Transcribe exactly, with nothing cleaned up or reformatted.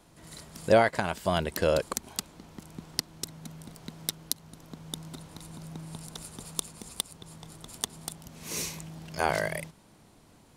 They are kind of fun to cook. Alright.